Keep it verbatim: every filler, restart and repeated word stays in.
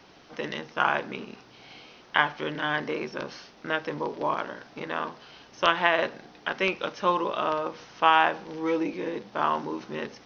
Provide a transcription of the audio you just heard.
something inside me after nine days of nothing but water, you know. So I had, I think, a total of five really good bowel movements.